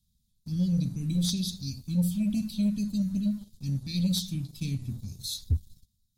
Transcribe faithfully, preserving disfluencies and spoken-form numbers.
Among the producers are Infinity Theatre Company and Perry Street Theatre Plays.